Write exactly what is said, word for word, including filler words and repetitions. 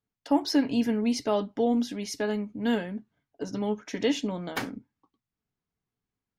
Thompson even respelled Baum's respelling "gnome" as the more traditional "gnome".